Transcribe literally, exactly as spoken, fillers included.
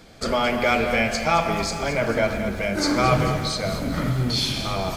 Mine got advanced copies. I never got an advanced copy, so uh,